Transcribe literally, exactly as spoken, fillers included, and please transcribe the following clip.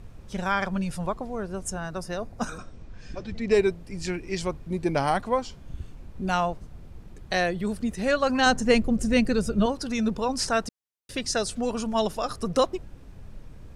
je rare manier van wakker worden, dat, uh, dat wel. Had u het idee dat het iets is wat niet in de haak was? Nou, uh, je hoeft niet heel lang na te denken om te denken dat een auto die in de brand staat, die fik staat 's morgens om half acht, dat dat niet